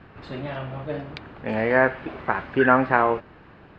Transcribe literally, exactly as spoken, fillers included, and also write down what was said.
สวยงามครับเพื่อนยังไงก็ฝากพี่น้องชาว